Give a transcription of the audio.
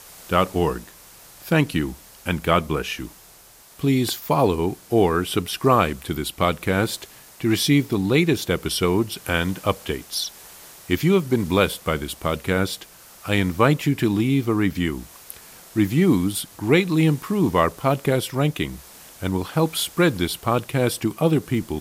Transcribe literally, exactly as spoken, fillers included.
dot org. Thank you, and God bless you. Please follow or subscribe to this podcast to receive the latest episodes and updates. If you have been blessed by this podcast, I invite you to leave a review. Reviews greatly improve our podcast ranking and will help spread this podcast to other people